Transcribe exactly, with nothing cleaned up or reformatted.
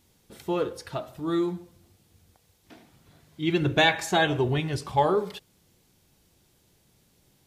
The foot, it's cut through. Even the back side of the wing is carved.